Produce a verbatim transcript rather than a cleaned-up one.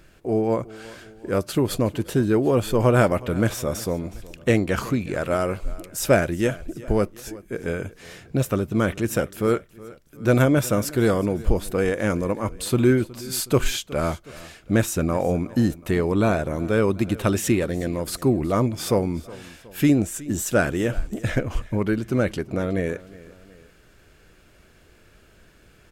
Och jag tror snart i tio år så har det här varit en mässa som engagerar Sverige på ett eh, nästan lite märkligt sätt. För den här mässan skulle jag nog påstå är en av de absolut största mässorna om I T och lärande och digitaliseringen av skolan som finns i Sverige. Och det är lite märkligt när den är